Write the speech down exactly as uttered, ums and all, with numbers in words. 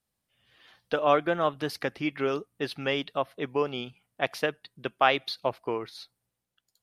The organ of this cathedral is made of ebony, except the pipes of course.